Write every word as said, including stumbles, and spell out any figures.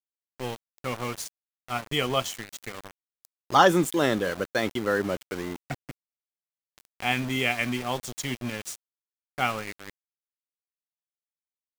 co-host, uh, the illustrious co-host. Lies and slander, but thank you very much for the... and the uh, and the altitudinous Kyle Avery.